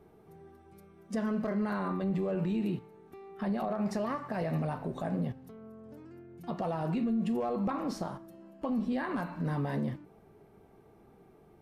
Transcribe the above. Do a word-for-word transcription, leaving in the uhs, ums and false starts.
Jangan pernah menjual diri. Hanya orang celaka yang melakukannya. Apalagi menjual bangsa, pengkhianat namanya.